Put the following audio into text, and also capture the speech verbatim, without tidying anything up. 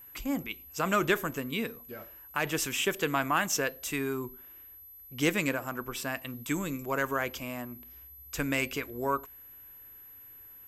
can be. Because I'm no different than you. Yeah. I just have shifted my mindset to giving it one hundred percent and doing whatever I can to make it work.